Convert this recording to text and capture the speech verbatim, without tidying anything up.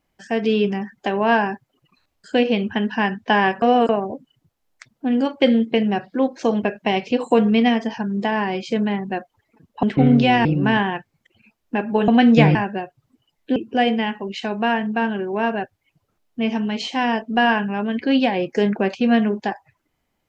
คดีนะแต่ว่าเคยเห็นผ่านๆตาก็มันก็เป็นเป็นแบบรูปทรงแปลกๆที่คนไม่น่าจะทำได้ใช่ไหมแบบอืทุ่งหญ้าใหญ่มามกแบบบนเพราะมันใหญ่อะแบบไรนาของชาวบ้านบ้างหรือว่าแบบในธรรมชาติบ้างแล้วมันก็ใหญ่เกินกว่าที่มนุษย์อะ